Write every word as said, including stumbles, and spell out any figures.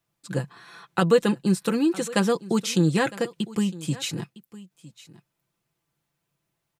об этом инструменте сказал очень ярко и поэтично.